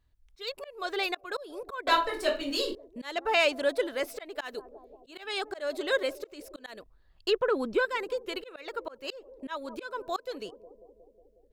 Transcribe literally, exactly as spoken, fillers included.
Treatment మొదలైనప్పుడు ఇంకో doctor చెప్పింది నలభై ఐదు రోజులు రెస్ట్ అని కాదు. ఇరవై ఒక్క రోజులు రెస్ట్ తీసుకున్నాను. ఇప్పుడు ఉద్యోగానికి తిరిగి వెళ్ళకపోతే నా ఉద్యోగం పోతుంది.